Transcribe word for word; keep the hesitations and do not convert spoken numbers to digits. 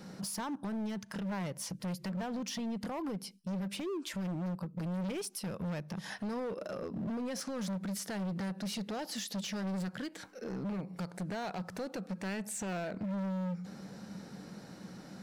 сам он не открывается. То есть тогда лучше и не трогать, и вообще ничего, ну, как бы не лезть в это. Ну, мне сложно представить, да, ту ситуацию, что человек закрыт, ну, как-то, да, а кто-то пытается...